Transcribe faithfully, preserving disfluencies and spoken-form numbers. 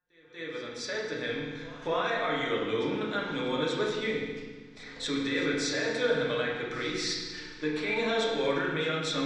David and said to him, "Why are you alone and no one is with you?" So David said to Ahimelech the priest, "The king has ordered me on some